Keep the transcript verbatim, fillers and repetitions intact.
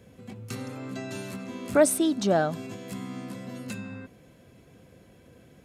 Procedure.